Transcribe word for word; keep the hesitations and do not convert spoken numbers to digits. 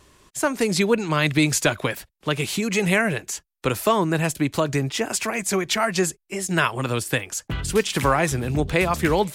Some things you wouldn't mind being stuck with, like a huge inheritance. But a phone that has to be plugged in just right so it charges is not one of those things. Switch to Verizon and we'll pay off your old